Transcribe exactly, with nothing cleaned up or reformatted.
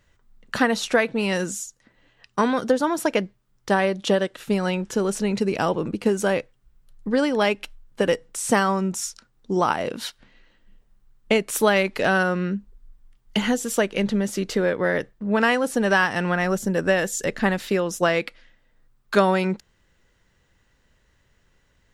kind of strike me as almost there's almost like a diegetic feeling to listening to the album, because I really like that it sounds live. It's like um it has this like intimacy to it where when I listen to that and when I listen to this, it kind of feels like going